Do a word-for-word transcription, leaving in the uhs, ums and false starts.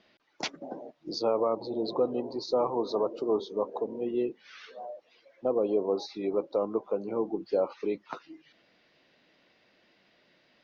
Izabanzirizwa n'indi izahuza abacuruzi bakomeye n'abayobozi batandukanye b'ibihugu bya Afurika.